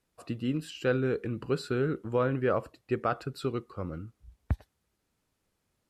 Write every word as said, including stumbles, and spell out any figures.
Auf die Dienststelle in Brüssel wollen wir auf die Debatte zurückkommen.